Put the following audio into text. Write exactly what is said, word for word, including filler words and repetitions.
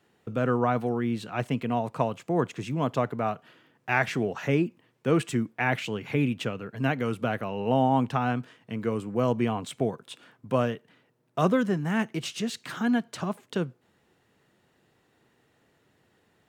the better rivalries, I think, in all of college sports, because you want to talk about actual hate. Those two actually hate each other, and that goes back a long time and goes well beyond sports. But other than that, it's just kind of tough to